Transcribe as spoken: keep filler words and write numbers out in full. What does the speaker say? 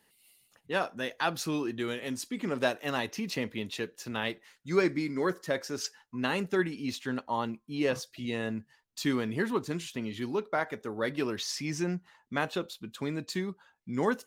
Yeah, they absolutely do. And speaking of that N I T championship tonight, U A B North Texas, nine thirty Eastern on E S P N two. And here's what's interesting is you look back at the regular season matchups between the two. North